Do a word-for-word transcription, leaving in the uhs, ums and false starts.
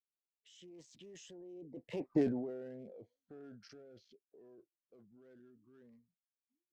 She is usually depicted wearing a fur dress or of red or green.